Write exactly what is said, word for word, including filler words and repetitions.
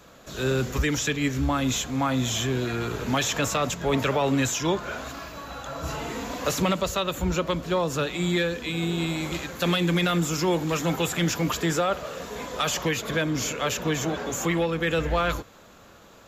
Uh, podemos ter ido mais, mais, uh, mais descansados para o intervalo nesse jogo. A semana passada fomos a Pampilhosa e, e também dominámos o jogo, mas não conseguimos concretizar. Acho que hoje tivemos, acho que hoje foi o Oliveira do Bairro.